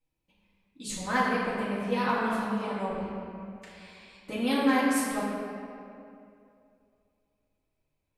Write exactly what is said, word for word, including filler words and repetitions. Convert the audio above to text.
y su madre pertenecía a una familia noble. Tenían una situación